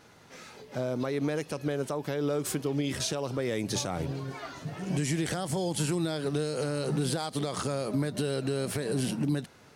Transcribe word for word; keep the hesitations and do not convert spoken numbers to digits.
Uh, maar je merkt dat men het ook heel leuk vindt om hier gezellig bijeen te zijn. Dus jullie gaan volgend seizoen naar de, uh, de zaterdag uh, met de... de met